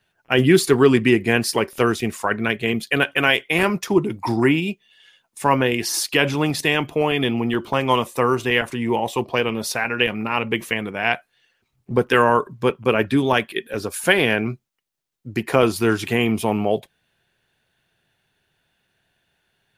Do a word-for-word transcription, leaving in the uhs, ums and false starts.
I used to really be against like Thursday and Friday night games, and and I am to a degree from a scheduling standpoint. And when you're playing on a Thursday after you also played on a Saturday, I'm not a big fan of that. But there are, but but I do like it as a fan because there's games on multiple.